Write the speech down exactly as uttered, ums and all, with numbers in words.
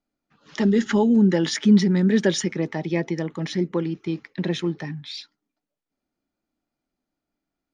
També fou un dels quinze membres del secretariat i del consell polític resultants.